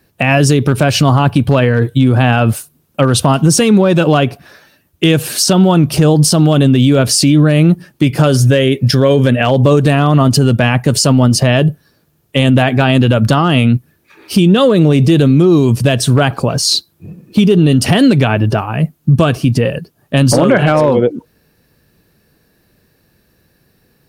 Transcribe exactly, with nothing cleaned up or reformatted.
as a professional hockey player, you have a response the same way that like if someone killed someone in the U F C ring because they drove an elbow down onto the back of someone's head and that guy ended up dying, he knowingly did a move that's reckless. He didn't intend the guy to die, but he did. And so I wonder how